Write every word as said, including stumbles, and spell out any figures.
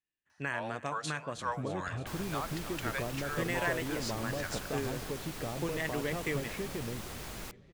นานมามากกว่าสมควรคือในรายละเอียดของมันคือคุณแอนดรู เรดฟิลด์เนี่ย